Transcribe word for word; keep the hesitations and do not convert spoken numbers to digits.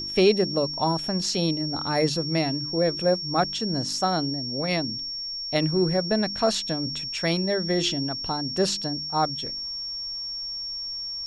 faded look often seen in the eyes of men who have lived much in the sun and wind, and who have been accustomed to train their vision upon distant objects.